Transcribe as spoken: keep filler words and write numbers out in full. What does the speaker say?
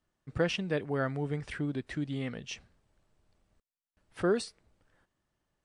impression that we are moving through the two D image. First,